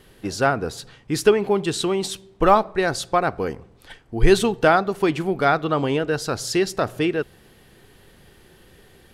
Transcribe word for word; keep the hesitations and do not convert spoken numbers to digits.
estão em condições próprias para banho. O resultado foi divulgado na manhã desta sexta-feira.